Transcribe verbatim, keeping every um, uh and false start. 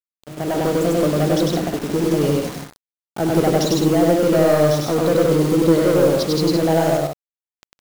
para la pobreza encontramos esta petición de, ante la posibilidad de que los autores del intento de robo se hubiesen trasladado